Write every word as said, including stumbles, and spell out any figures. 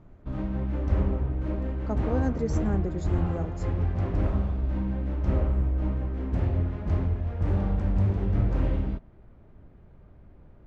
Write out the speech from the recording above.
Какой адрес набережной в Ялте?